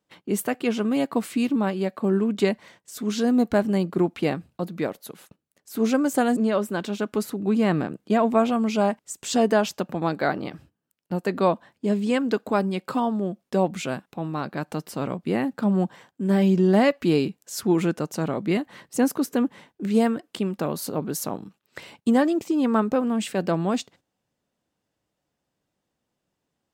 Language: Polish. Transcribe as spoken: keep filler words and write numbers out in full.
jest takie, że my jako firma i jako ludzie służymy pewnej grupie odbiorców. Służymy wcale nie oznacza, że posługujemy. Ja uważam, że sprzedaż to pomaganie. Dlatego ja wiem dokładnie, komu dobrze pomaga to, co robię, komu najlepiej służy to, co robię. W związku z tym wiem, kim te osoby są. I na LinkedInie mam pełną świadomość,